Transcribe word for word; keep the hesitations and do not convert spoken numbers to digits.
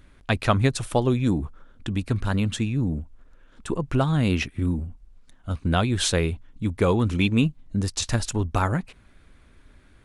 I come here to follow you, to be companion to you, to oblige you. And now you say you go and leave me in this detestable barrack?